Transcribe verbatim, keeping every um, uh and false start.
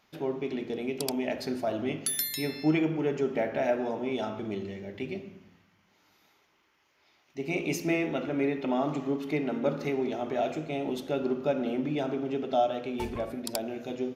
Export पे click करेंगे तो हमें एक्सेल फाइल में ये पूरे का पूरा जो डाटा है वो हमें यहाँ पे मिल जाएगा। ठीक है, देखिए इसमें मतलब मेरे तमाम जो ग्रुप्स के नंबर थे वो यहाँ पे आ चुके हैं। उसका ग्रुप का नेम भी यहाँ पे मुझे बता रहा है कि ये ग्राफिक डिज़ाइनर का जो